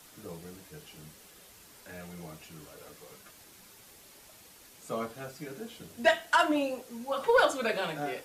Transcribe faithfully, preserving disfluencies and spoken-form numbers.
is over in the kitchen, and we want you to write our book. So I passed the audition. That, I mean, well, who else were they gonna uh, get?